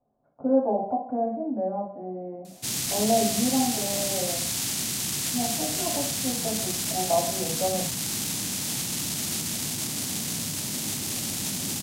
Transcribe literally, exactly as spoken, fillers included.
그래도 어떻게 힘내야지. 원래 일이란 게 그냥 끝나고 싶을 때도 있고, 나도 예전에